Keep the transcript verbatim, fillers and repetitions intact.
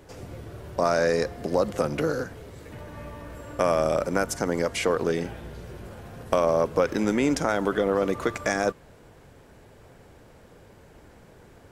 by Blood Thunder. Uh, and that's coming up shortly. Uh, but in the meantime, we're going to run a quick ad.